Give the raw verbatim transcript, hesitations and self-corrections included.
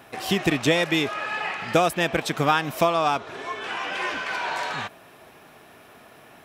Hitri džebi, dosti neprečakovan follow-up.